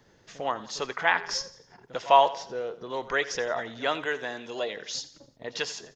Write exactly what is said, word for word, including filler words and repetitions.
formed. So the cracks, the faults, the, the little breaks there are younger than the layers. It just